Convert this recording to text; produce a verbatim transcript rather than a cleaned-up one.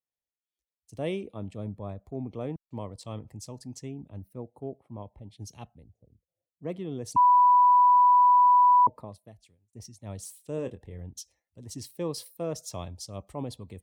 Today, I'm joined by Paul McGlone from our retirement consulting team and Phil Cork from our pensions admin team. Regular listeners, podcast veterans, this is now his third appearance, but this is Phil's first time, so I promise we'll give